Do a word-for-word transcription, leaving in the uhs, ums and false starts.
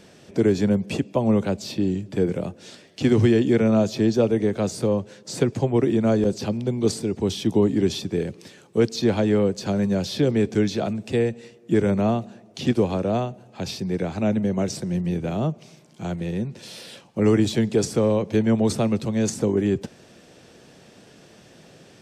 떨어지는 핏방울 같이 되더라. 기도 후에 일어나 제자들에게 가서 슬픔으로 인하여 잠든 것을 보시고 이르시되 어찌하여 자느냐 시험에 들지 않게 일어나 기도하라 하시니라. 하나님의 말씀입니다. 아멘. 오늘 우리 주님께서 배명 목사님을 통해서 우리